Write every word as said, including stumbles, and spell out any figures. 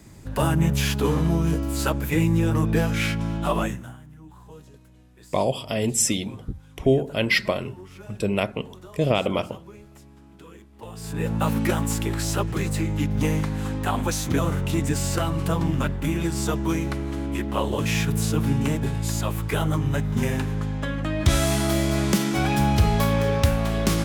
Память штурмует забвенье рубеж, а война не уходит. Bauch einziehen, Po anspannen und den Nacken gerade machen. После афганских событий и дней там восьмерки десантом набили забы и полощутся в небе с Афганом на дне.